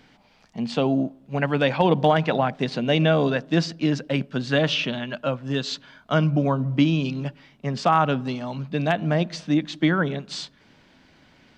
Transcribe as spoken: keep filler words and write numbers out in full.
And so whenever they hold a blanket like this and they know that this is a possession of this unborn being inside of them, then that makes the experience